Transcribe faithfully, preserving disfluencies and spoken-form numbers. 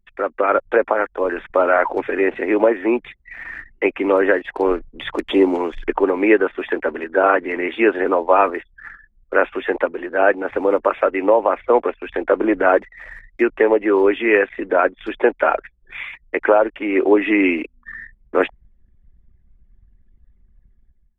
preparatórias para a Conferência Rio mais vinte, em que nós já discutimos economia da sustentabilidade, energias renováveis para a sustentabilidade, na semana passada inovação para a sustentabilidade, e o tema de hoje é cidades sustentáveis. É claro que hoje nós